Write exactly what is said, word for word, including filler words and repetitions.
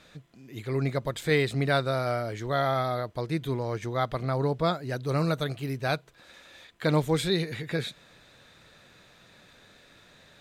i que l'únic que pots fer és mirar de jugar pel títol o jugar per anar a Europa, ja et dona una tranquil·litat que no fos... Que